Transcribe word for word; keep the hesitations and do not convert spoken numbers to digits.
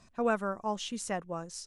However, all she said was,